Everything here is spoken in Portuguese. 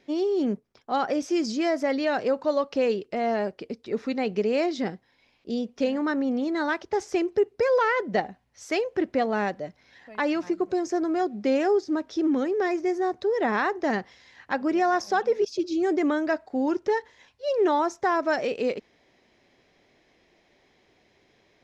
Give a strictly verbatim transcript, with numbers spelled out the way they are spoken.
Sim, ó, esses dias ali, ó, eu coloquei, é, que- eu fui na igreja e tem uma menina lá que tá sempre pelada, sempre pelada. Aí eu fico Coitada. pensando, meu Deus, mas que mãe mais desnaturada. A guria lá só de Verdade. vestidinho de manga curta e nós tava,